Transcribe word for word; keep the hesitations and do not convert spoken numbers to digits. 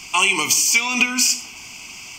volume of cylinders